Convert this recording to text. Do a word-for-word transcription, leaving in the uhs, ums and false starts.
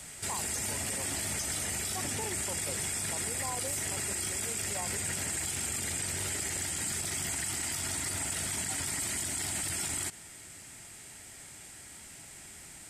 பார்த்து கொள்கிறோம். சர்க்கரை பொங்கல் தமிழ்நாடு மற்றும் தென்னிந்தியாவில்